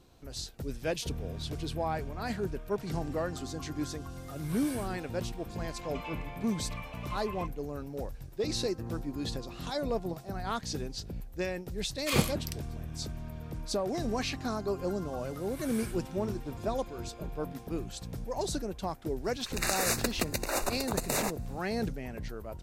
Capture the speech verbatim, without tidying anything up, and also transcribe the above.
with vegetables, which is why when I heard that Burpee Home Gardens was introducing a new line of vegetable plants called Burpee Boost, I wanted to learn more. They say that Burpee Boost has a higher level of antioxidants than your standard vegetable plants. So we're in West Chicago, Illinois, where we're going to meet with one of the developers of Burpee Boost. We're also going to talk to a registered dietitian and a consumer brand manager about the